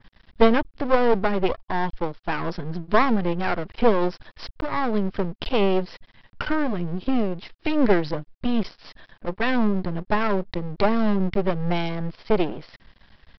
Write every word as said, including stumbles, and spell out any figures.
Then up the road by the awful thousands, vomiting out of hills, sprawling from caves, curling huge fingers of beasts, around and about and down to the man cities.